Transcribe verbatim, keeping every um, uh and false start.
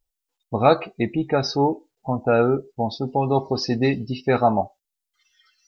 Braque et Picasso, quant à eux, vont cependant procéder différemment.